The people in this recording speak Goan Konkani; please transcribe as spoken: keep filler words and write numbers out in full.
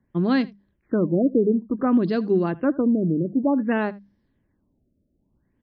अमय, सगळें सोडून तुका म्हज्या गोवाचो तो नमुनो पिवपाक जाय.